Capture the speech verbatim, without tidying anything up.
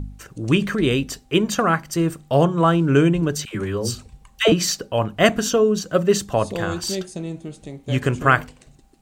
we create interactive online learning materials based on episodes of this podcast. So it makes an interesting texture. You can practice.